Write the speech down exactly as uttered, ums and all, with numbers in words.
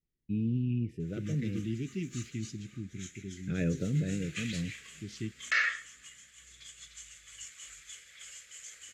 Isso, exatamente. No Mercado Livre eu tenho confiança de comprar, por exemplo. Ah, eu também, eu também. Eu sei